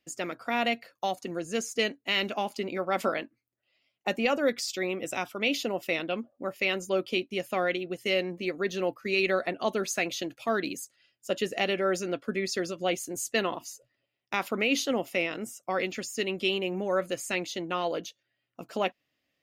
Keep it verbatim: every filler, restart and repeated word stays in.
is democratic, often resistant, and often irreverent. At the other extreme is affirmational fandom, where fans locate the authority within the original creator and other sanctioned parties, such as editors and the producers of licensed spin-offs. Affirmational fans are interested in gaining more of the sanctioned knowledge of collecting